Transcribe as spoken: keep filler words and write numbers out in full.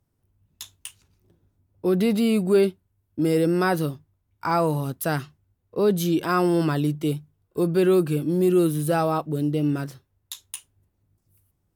Ụdịdị igwe mere mmadụ aghụghọ taa, o ji anwụ malite, obere oge mmiri ozuzo awakpo ndị mmadụ.